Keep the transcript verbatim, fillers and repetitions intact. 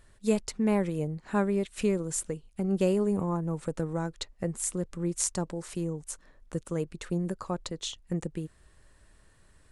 Yet Marian hurried fearlessly and gaily on over the rugged and slippery stubble fields that lay between the cottage and the beach.